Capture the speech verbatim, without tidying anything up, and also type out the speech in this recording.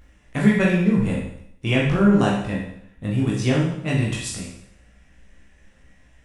Everybody knew him, the emperor liked him, and he was young and interesting.